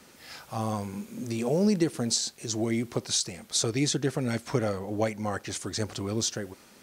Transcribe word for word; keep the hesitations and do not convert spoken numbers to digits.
Um, the only difference is where you put the stamp. So these are different, and I've put a, a white mark just, for example, to illustrate.